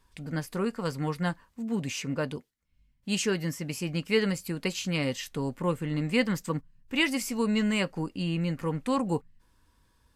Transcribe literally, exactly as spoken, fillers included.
Трудонастройка возможна в будущем году. Еще один собеседник «Ведомости» уточняет, что профильным ведомствам, прежде всего Минэку и Минпромторгу,